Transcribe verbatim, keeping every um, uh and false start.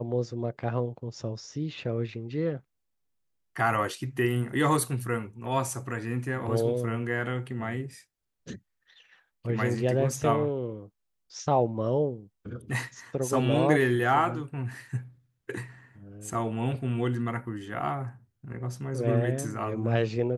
famoso macarrão com salsicha hoje em dia? Cara, eu acho que tem. E arroz com frango? Nossa, pra gente arroz com Bom, frango era o que mais, que hoje mais em a dia gente deve ser gostava. um salmão, Salmão estrogonofe, sei lá. grelhado, com salmão com molho de maracujá. Um negócio mais É, eu gourmetizado, né? imagino